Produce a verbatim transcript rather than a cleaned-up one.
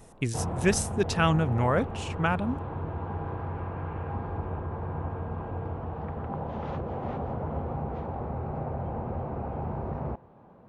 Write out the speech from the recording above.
Is this the town of Norwich, madam?